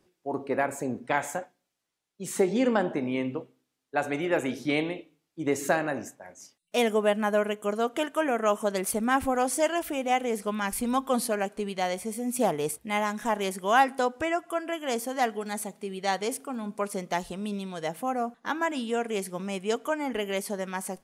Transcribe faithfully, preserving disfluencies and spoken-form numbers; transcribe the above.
por quedarse en casa y seguir manteniendo las medidas de higiene y de sana distancia. El gobernador recordó que el color rojo del semáforo se refiere a riesgo máximo con solo actividades esenciales, naranja riesgo alto pero con regreso de algunas actividades con un porcentaje mínimo de aforo, amarillo riesgo medio con el regreso de más actividades